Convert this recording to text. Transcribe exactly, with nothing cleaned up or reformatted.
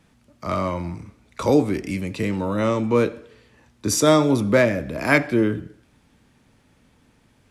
Um, COVID even came around, but the sound was bad. The actor